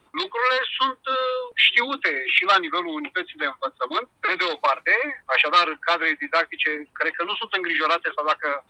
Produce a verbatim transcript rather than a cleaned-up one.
Lucrurile sunt știute și la nivelul unității de învățământ, pe de o parte, așadar cadrele didactice cred că nu sunt îngrijorate sau dacă